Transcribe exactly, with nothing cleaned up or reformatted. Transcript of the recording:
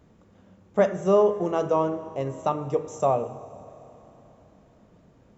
Pretzel Unadon and Samgyeopsal